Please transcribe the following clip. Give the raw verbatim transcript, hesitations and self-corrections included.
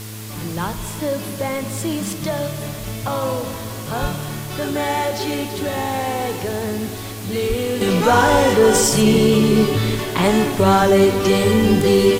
Lots of fancy stuff. Oh, Puff the magic dragon lived by the sea and frolicked in the